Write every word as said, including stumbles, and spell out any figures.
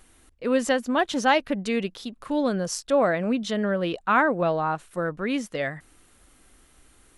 It was as much as I could do to keep cool in the store, and we generally are well off for a breeze there.